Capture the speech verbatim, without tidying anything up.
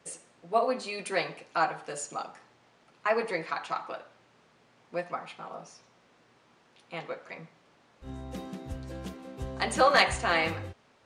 What would you drink out of this mug? I would drink hot chocolate with marshmallows and whipped cream. Until next time,